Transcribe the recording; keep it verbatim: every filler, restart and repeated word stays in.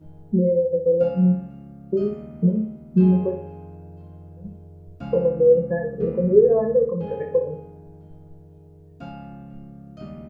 de recordarnos, pues, ¿no? Y no pues, como lo está, cuando voy grabando, como que recuerdo.